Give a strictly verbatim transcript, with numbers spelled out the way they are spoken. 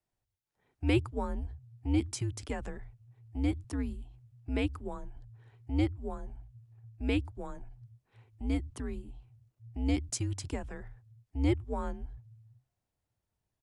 Make one, knit two together, knit three, make one, knit one, make one, knit three, knit two together, knit one,